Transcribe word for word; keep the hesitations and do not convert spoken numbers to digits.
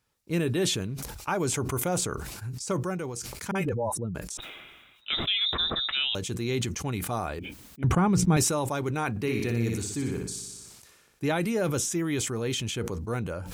In addition, I was her professor, so Brenda was kind of off limits. At the age of twenty-five, and promised myself I would not date any of the students. The idea of a serious relationship with Brenda